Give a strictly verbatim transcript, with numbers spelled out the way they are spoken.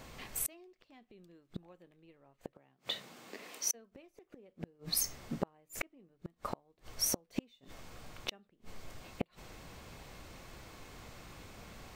Sand can't be moved more than a meter off the ground. So basically it moves by a skipping movement called saltation, jumping. It